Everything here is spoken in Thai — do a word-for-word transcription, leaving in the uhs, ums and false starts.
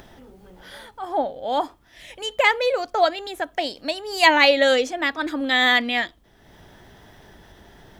โอ้โหนี่แกไม่รู้ตัวไม่มีสติไม่มีอะไรเลยใช่ไหมตอนทำงานเนี่ย